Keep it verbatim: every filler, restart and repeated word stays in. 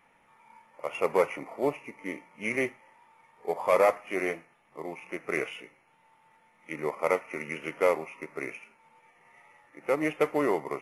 о собачьем хвостике или о характере русской прессы, или о характере языка русской прессы. И там есть такой образ.